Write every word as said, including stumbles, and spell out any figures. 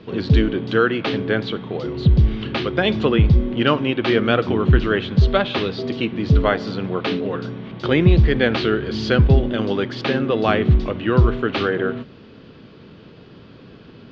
is due to dirty condenser coils. But thankfully, you don't need to be a medical refrigeration specialist to keep these devices in working order. Cleaning a condenser is simple and will extend the life of your refrigerator